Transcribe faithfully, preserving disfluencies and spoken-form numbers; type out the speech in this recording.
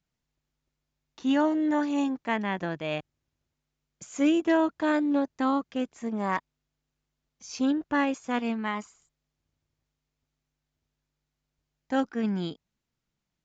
気温の変化などで水道管の凍結が心配されます。特に